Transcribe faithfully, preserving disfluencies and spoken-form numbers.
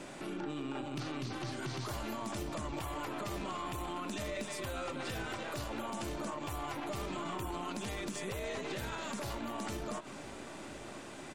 Come on, come on, come on, let's love jam. Come on, come on, come on, let's hit jam. Come on, come on.